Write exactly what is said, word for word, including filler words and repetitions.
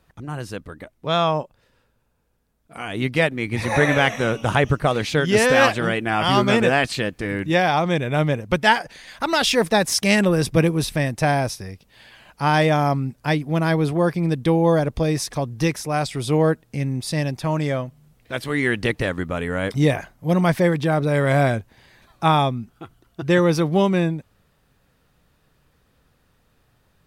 I'm not a zipper guy. Well, uh, you get me because you're bringing back the, the hypercolor shirt yeah, nostalgia right now. If you I'm remember that shit, dude. Yeah, I'm in it. I'm in it. But that I'm not sure if that's scandalous, but it was fantastic. I um I when I was working the door at a place called Dick's Last Resort in San Antonio. That's where you're a dick to everybody, right? Yeah, one of my favorite jobs I ever had. Um, there was a woman.